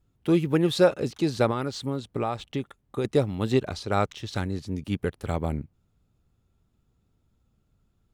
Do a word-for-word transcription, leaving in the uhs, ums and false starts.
تُہۍ ؤنِو سا أزکِس زمانس منٛز پلاسٹک کۭتیاہ مُضر اثرات چھِ سانہِ زندگی پٮ۪ٹھ تراوان۔